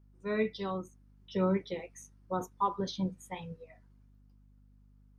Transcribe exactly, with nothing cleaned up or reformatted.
Virgil's "Georgics" was published in the same year.